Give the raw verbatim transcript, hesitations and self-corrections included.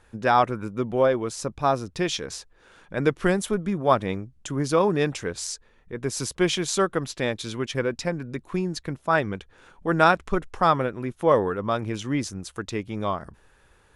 doubted that the boy was supposititious, and the prince would be wanting, to his own interests, if the suspicious circumstances which had attended the queen's confinement were not put prominently forward among his reasons for taking arms.